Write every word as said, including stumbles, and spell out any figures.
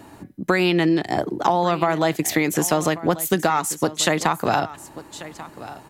brain and uh, all brain of our life experiences. So I was like, what's the goss? What should I talk about? What should I talk about?